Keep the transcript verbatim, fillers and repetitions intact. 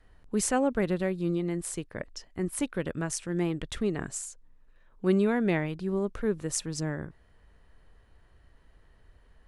We celebrated our union in secret, and secret it must remain between us. When you are married, you will approve this reserve.